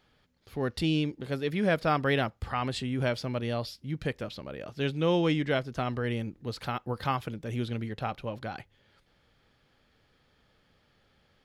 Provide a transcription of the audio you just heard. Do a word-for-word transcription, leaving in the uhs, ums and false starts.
for a team, because if you have Tom Brady, I promise you, you have somebody else. You picked up somebody else. There's no way you drafted Tom Brady and was con- were confident that he was going to be your top twelve guy.